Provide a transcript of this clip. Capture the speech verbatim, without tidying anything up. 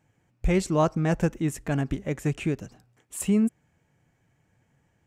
page load method is gonna be executed. Since